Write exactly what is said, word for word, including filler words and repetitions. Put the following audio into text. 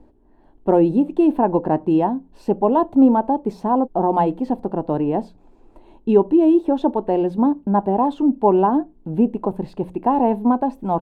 Προηγήθηκε η Φραγκοκρατία σε πολλά τμήματα της Άλλο-Ρωμαϊκής Αυτοκρατορίας, η οποία είχε ως αποτέλεσμα να περάσουν πολλά δυτικοθρησκευτικά ρεύματα στην